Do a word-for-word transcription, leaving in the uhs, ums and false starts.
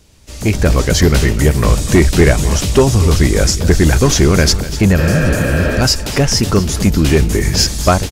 Estas vacaciones de invierno te esperamos todos los días desde las doce horas en Avenidas Casi Constituyentes. Parque